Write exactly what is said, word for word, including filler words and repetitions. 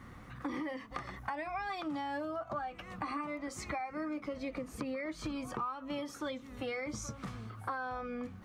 I don't really know like how to describe her because you can see her. She's obviously fierce. Um,